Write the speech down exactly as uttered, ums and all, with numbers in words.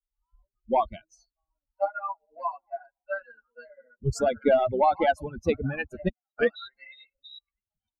Wildcats. Looks like uh, the Wildcats want to take a minute to think about it.